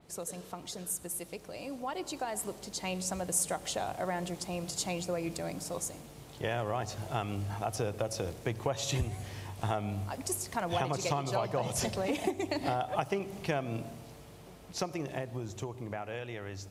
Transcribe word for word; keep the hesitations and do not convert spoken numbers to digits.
Sourcing functions specifically, why did you guys look to change some of the structure around your team to change the way you're doing sourcing? Yeah, right. Um, that's a that's a big question. Um, Just kind of how much time have I got? uh, I think um, something that Ed was talking about earlier is